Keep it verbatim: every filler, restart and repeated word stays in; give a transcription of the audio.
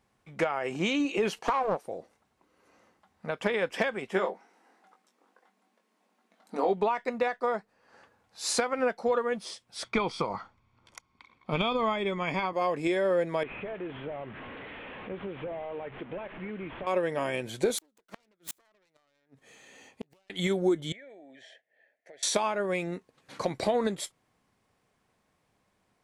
guy. He is powerful. And I'll tell you, it's heavy too. The old Black and Decker seven and a quarter inch skill saw. Another item I have out here in my shed is um, this is uh, like the Black Beauty soldering irons. This is the kind of soldering iron that you would use for soldering components